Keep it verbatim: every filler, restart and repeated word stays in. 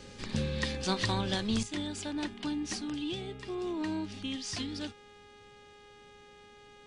Enfants, la misère, ça n'a point de souliers pour enfiler sur